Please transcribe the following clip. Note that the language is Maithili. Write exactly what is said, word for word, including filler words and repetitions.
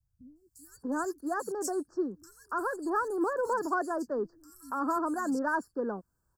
ध्यान किएक नहि दैत छी? अहाँक ध्यान इम्हर उम्हर भऽ जाइत अछि। अहाँ हमरा निराश केलहुँ।